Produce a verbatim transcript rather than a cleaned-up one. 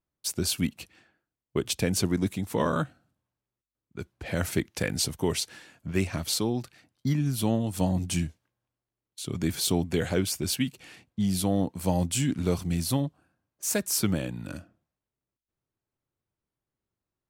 this week. Which tense are we looking for? The perfect tense, of course. They have sold. Ils ont vendu. So they've sold their house this week. Ils ont vendu leur maison cette semaine.